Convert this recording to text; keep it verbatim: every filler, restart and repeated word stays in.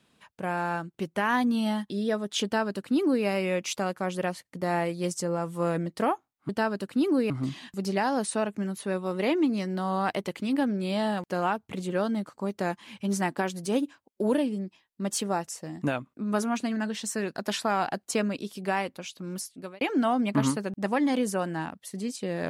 про питание. И я вот читала эту книгу, я ее читала каждый раз, когда ездила в метро. Читав эту книгу, я uh-huh. выделяла сорок минут своего времени, но эта книга мне дала определенный какой-то, я не знаю, каждый день уровень мотивации. Да. Возможно, я немного сейчас отошла от темы икигай, то, что мы говорим, но мне кажется, uh-huh. это довольно резонно обсудить